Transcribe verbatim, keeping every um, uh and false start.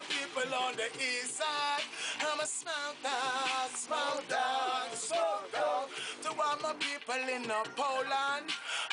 People on the east side, I'm a small dog, small dog, small dog. To all my people in Poland.